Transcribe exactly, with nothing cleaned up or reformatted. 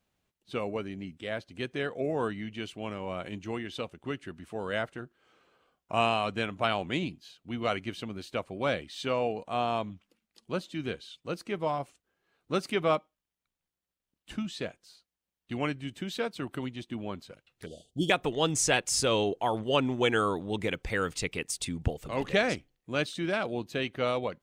So whether you need gas to get there or you just want to uh, enjoy yourself a Quick Trip before or after, uh, then by all means, we've got to give some of this stuff away. So um, let's do this. Let's give off, let's give up two sets. Do you want to do two sets, or can we just do one set today? We got the one set, so our one winner will get a pair of tickets to both of them. Okay, let's do that. We'll take, uh, what,